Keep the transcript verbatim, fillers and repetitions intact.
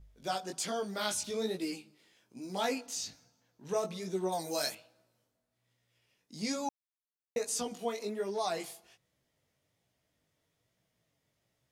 that the term masculinity might rub you the wrong way. You, at some point in your life,